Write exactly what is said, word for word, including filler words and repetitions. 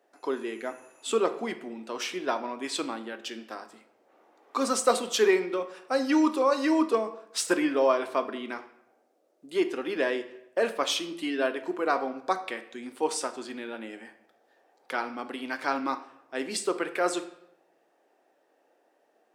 collega, solo a cui punta oscillavano dei sonagli argentati. «Cosa sta succedendo? Aiuto, aiuto!» strillò Elfa Brina. Dietro di lei, Elfa Scintilla recuperava un pacchetto infossatosi nella neve. «Calma, Brina, calma. Hai visto per caso...»